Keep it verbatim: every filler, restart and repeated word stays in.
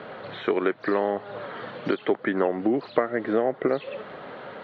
sur les plans de Topinambour par exemple.